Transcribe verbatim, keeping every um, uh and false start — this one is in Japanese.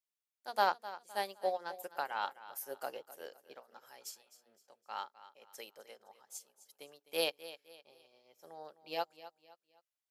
ただ実際にこう夏から数ヶ月いろんな配信とか、えー、ツイートでの発信をしてみて、えー、そのリアク